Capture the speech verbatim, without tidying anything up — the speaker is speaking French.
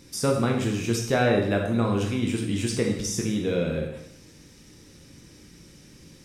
Ça, même jusqu'à la boulangerie et jusqu'à l'épicerie, là.